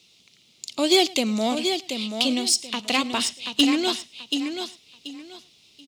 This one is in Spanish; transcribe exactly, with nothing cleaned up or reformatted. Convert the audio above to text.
Odio el temor, odio el temor que nos atrapa y no nos, y no nos, y no nos